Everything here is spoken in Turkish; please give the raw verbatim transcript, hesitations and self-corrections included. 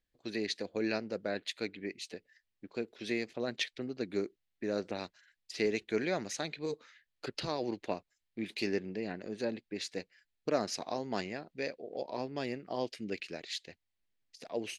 Kuzey işte Hollanda, Belçika gibi işte yukarı kuzeye falan çıktığında da gö- biraz daha seyrek görülüyor ama sanki bu kıta Avrupa ülkelerinde yani özellikle işte Fransa, Almanya ve o, o Almanya'nın altındakiler işte. İşte Avust